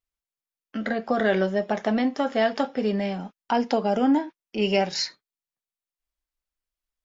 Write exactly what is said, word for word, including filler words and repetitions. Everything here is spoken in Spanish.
Recorre los departamentos de Altos Pirineos, Alto Garona y Gers.